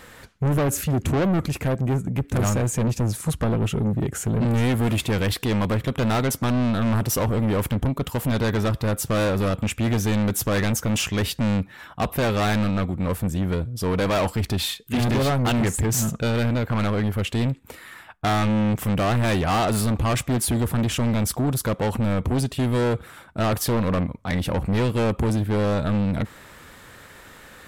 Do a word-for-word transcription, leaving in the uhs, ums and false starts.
Nur weil es viele Tormöglichkeiten gibt, heißt ja. das ja nicht, dass es fußballerisch irgendwie exzellent ist. Nee, würde ich dir recht geben. Aber ich glaube, der Nagelsmann ähm, hat es auch irgendwie auf den Punkt getroffen. Er hat ja gesagt, er hat zwei, also er hat ein Spiel gesehen mit zwei ganz, ganz schlechten Abwehrreihen und einer guten Offensive. So, der war auch richtig, richtig ja, angepisst ja. äh, dahinter, kann man auch irgendwie verstehen. Ähm, von daher, ja, also so ein paar Spielzüge fand ich schon ganz gut. Es gab auch eine positive äh, Aktion oder eigentlich auch mehrere positive ähm, Aktionen.